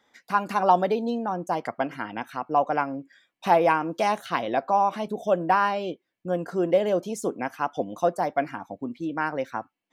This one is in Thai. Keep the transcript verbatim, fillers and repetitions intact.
ทางทางเราไม่ได้นิ่งนอนใจกับปัญหานะครับเรากำลังพยายามแก้ไขแล้วก็ให้ทุกคนได้เงินคืนได้เร็วที่สุดนะครับผมเข้าใจปัญหาของคุณพี่มากเลยครับ